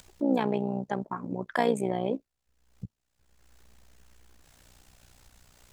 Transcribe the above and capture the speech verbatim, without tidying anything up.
Nhà mình tầm khoảng một cây gì đấy.